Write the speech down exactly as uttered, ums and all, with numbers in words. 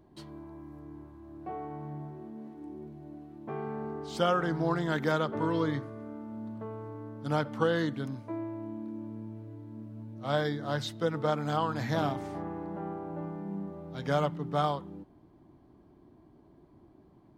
Saturday morning, I got up early and I prayed, and I I spent about an hour and a half. I got up about